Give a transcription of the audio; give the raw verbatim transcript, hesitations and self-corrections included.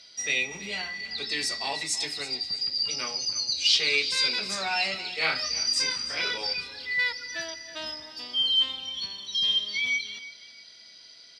thing. Yeah. But there's all these different, you know, shapes and... A variety. Yeah, it's incredible.